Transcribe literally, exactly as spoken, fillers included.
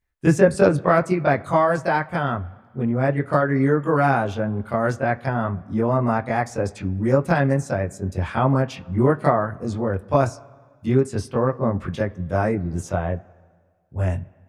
This episode is brought to you by Cars dot com. When you add your car to your garage on Cars dot com, you'll unlock access to real-time insights into how much your car is worth, plus view its historical and projected value to decide when